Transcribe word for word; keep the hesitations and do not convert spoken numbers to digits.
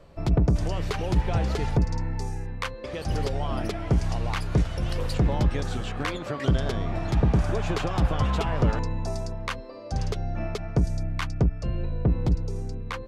Plus, both guys get, get to the line a lot. Ball gets a screen from the net. Pushes off on Tyler.